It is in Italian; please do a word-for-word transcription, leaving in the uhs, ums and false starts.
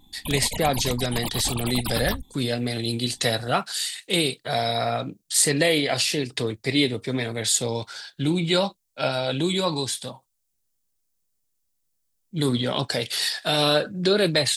Le spiagge ovviamente sono libere, qui almeno in Inghilterra, e eh, se lei ha scelto il periodo più o meno verso luglio, eh, luglio-agosto. Luglio, ok. Eh, dovrebbe